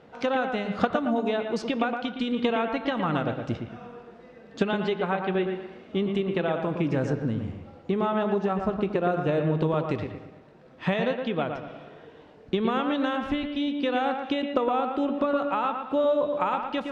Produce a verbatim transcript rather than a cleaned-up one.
किरात हैं, ख़त्म हो गया। उसके बाद की तीन किरातें क्या माना रखती है? चुनांचे कहा कि भाई इन तीन किरातों की इजाज़त नहीं है। इमाम अबू जाफ़र की किरात गैर मुतवातिर है। हैरत की बात, इमाम नाफी की किरात के तवातुर पर आपको आपके